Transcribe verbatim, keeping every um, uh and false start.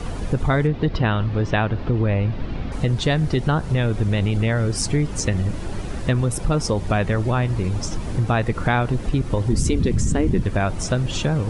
The part of the town was out of the way, and Jem did not know the many narrow streets in it, and was puzzled by their windings, and by the crowd of people who seemed excited about some show.